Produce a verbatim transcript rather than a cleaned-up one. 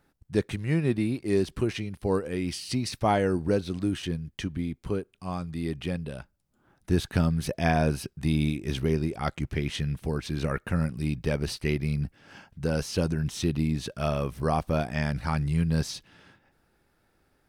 The community is pushing for a ceasefire resolution to be put on the agenda. This comes as the Israeli occupation forces are currently devastating the southern cities of Rafah and Khan Yunis.